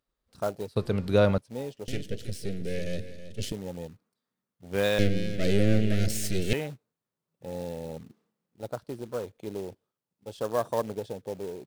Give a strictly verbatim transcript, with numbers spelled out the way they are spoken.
התחלתי לעשות אתגר עם עצמי, שלושים טקסים ב-שלושים ימים. וביום העשירי, לקחתי איזה ברייק, כאילו, בשבוע האחרון בגלל שאני פה